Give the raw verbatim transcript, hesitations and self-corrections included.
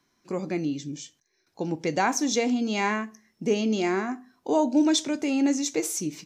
micro-organismos, como pedaços de R N A, D N A ou algumas proteínas específicas.